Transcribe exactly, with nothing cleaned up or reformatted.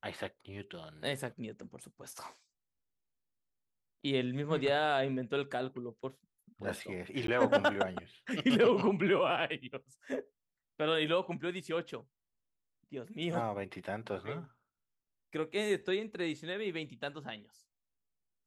Isaac Newton. Isaac Newton, por supuesto. Y el mismo día inventó el cálculo, por supuesto. Así es, y luego cumplió años. Y luego cumplió años. Perdón, y luego cumplió dieciocho. Dios mío. No, veintitantos, ¿no? Creo que estoy entre diecinueve y veintitantos años.